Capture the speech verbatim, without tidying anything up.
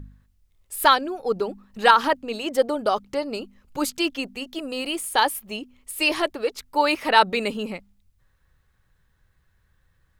ਸਾਨੂੰ ਉਦੋਂ ਰਾਹਤ ਮਿਲੀ ਜਦੋਂ ਡਾਕਟਰ ਨੇ ਪੁਸ਼ਟੀ ਕੀਤੀ ਕੀ ਮੇਰੀ ਸੱਸ ਦੀ ਸਿਹਤ ਵਿੱਚ ਕੋਈ ਖ਼ਰਾਬੀ ਨਹੀਂ ਹੈ।